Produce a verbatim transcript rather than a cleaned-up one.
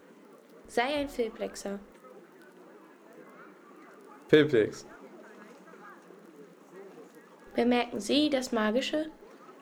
Sei ein Filplexer. Filplex. Bemerken Sie das Magische?